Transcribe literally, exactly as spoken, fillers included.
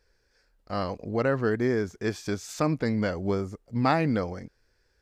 uh, whatever it is, it's just something that was my knowing